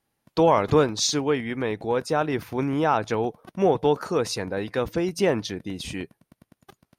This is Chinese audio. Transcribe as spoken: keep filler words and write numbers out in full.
多尔顿是位于美国加利福尼亚州莫多克县的一个非建制地区。